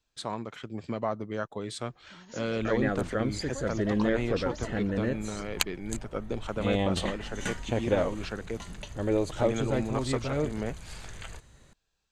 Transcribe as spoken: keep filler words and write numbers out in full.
عندك خدمة ما بعد بيع كويسة. آه، لو Right now, انت the في drumsticks الحتة have been in there التقنية for about شاطر ten جدا minutes. آه، بان انت تقدم خدمات بقى And سواء لشركات check it كبيرة او out. لشركات Remember those خلينا pouches I نقول told you منافسة about? بشكل ما.